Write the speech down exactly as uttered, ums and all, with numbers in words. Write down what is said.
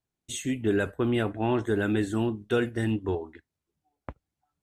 Issu de la première branche de la maison d'Oldenbourg.